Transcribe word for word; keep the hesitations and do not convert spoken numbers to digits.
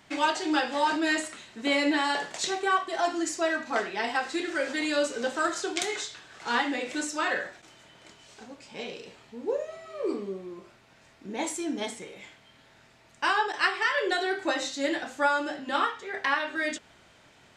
Watching my Vlogmas, then uh, check out the ugly sweater party. I have two different videos, the first of which I make the sweater. Okay, woo, messy, messy. Um, I had another question from Not Your Average